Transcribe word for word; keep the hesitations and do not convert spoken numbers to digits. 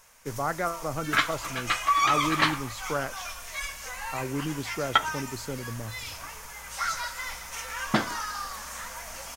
if I got a hundred customers, I wouldn't even scratch. I wouldn't even scratch twenty percent of the market.